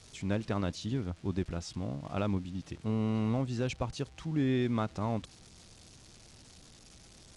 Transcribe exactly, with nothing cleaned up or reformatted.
C'est une alternative au déplacement, à la mobilité. On envisage partir tous les matins entre